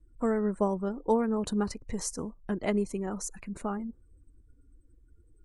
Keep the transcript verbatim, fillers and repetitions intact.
or a revolver, or an automatic pistol, and anything else I can find.